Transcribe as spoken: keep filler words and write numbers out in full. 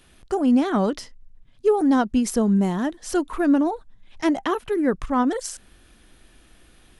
Going out? You will not be so mad, so criminal, and after your promise?